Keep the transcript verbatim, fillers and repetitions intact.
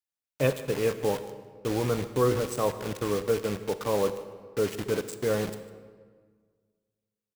At the airport, the woman threw herself into revision for college so she could experience